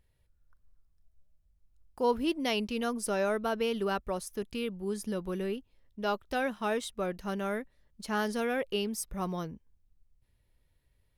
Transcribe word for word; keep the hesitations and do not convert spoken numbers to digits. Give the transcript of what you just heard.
Covid নাইণ্টিনক জয়ৰ বাবে লোৱা প্ৰস্তুতিৰ বুজ ল'বলৈ ডক্টৰ হৰ্ষ বৰ্ধনৰ ঝাঁঝৰৰ এইমছ ভ্ৰমণ